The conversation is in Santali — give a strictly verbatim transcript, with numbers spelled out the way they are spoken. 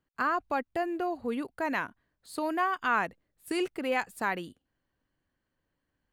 ᱟ ᱯᱚᱴᱴᱚᱱ ᱫᱚ ᱦᱩᱭᱩᱜ ᱠᱟᱱᱟ ᱥᱳᱱᱟ ᱟᱨ ᱥᱤᱞᱠ ᱨᱮᱭᱟᱜ ᱥᱟᱹᱲᱤ ᱾